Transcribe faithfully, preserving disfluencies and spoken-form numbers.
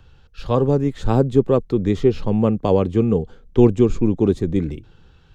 সর্বাধিক সাহায্যপ্রাপ্ত দেশের সম্মান পাওয়ার জন্য তোড়জোড় শুরু করেছে দিল্লি।